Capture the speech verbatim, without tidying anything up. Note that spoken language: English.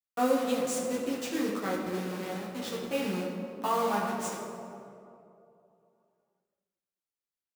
Oh, yes, if it be true, cried the young man, I shall pay you all my best.